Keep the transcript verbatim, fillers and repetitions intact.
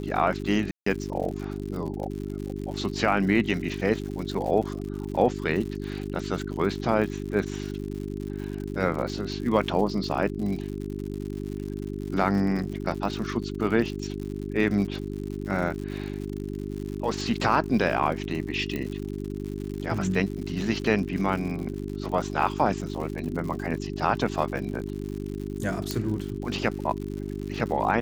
die AfD sich jetzt auf, äh, auf sozialen Medien wie Facebook und so auf, aufregt, dass das größtenteils des, äh, was ist, über tausend Seiten langen Verfassungsschutzberichts eben äh, aus Zitaten der AfD besteht. Ja, was mhm. denken die sich denn, wie man sowas nachweisen soll, wenn, wenn man keine Zitate verwendet? Ja, absolut. Und ich habe ich hab auch ein